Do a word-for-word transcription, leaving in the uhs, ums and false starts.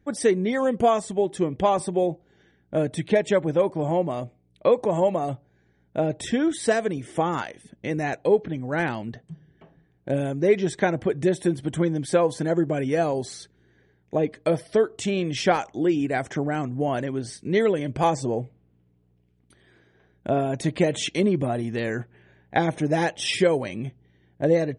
would say near impossible to impossible uh, to catch up with Oklahoma. Oklahoma, uh, two seventy-five in that opening round. Um, they just kind of put distance between themselves and everybody else, like a thirteen-shot lead after round one. It was nearly impossible uh, to catch anybody there after that showing. Uh, they had a